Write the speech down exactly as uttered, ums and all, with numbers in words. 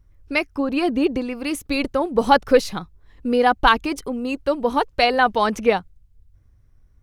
ਮੈਂ ਕੋਰੀਅਰ ਦੀ delivery speed ਤੋਂ ਬਹੁਤ ਖੁਸ਼ ਹਾਂ। ਮੇਰਾ ਪੈਕੇਜ ਉਮੀਦ ਤੋਂ ਬਹੁਤ ਪਹਿਲਾਂ ਪਹੁੰਚ ਗਿਆ!